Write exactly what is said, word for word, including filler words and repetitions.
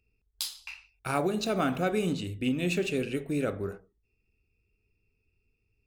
ahabw'enki abantu abaingi baine eishokye ririkwiragura.